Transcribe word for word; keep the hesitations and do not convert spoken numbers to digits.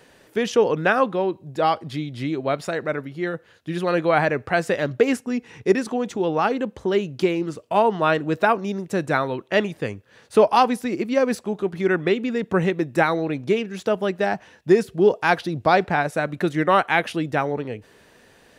Official now go dot G G website right over here. You just want to go ahead and press it, and basically it is going to allow you to play games online without needing to download anything. So obviously if you have a school computer, maybe they prohibit downloading games or stuff like that. This will actually bypass that because you're not actually downloading a